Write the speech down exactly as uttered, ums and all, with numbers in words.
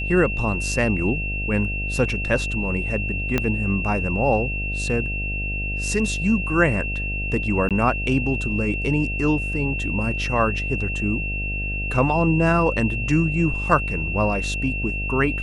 Hereupon Samuel, when such a testimony had been given him by them all, said, "Since you grant that you are not able to lay any ill thing to my charge hitherto, come on now, and do you hearken while I speak with great